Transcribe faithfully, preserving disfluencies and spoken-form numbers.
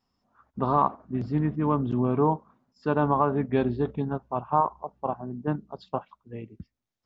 Dɣa, di zzin-it-iw amezwaru, ssarameɣ ad igerrez akken ad ferḥeɣ, ad tefreḥ medden, ad tefreḥ teqbaylit.